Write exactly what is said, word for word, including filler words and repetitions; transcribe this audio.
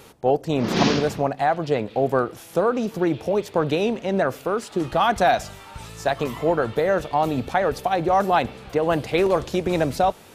Both teams coming to this one averaging over thirty-three points per game in their first two contests. Second quarter, Bears on the Pirates' five-yard line. Dylan Taylor keeping it himself.